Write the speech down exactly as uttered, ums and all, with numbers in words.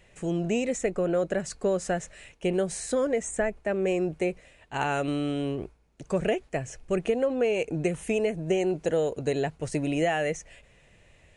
fundirse con otras cosas que no son exactamente um, correctas? ¿Por qué no me defines dentro de las posibilidades